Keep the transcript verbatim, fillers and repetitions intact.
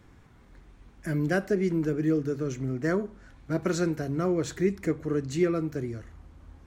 Amb data vint d'abril de dos mil deu va presentar nou escrit que corregia l'anterior.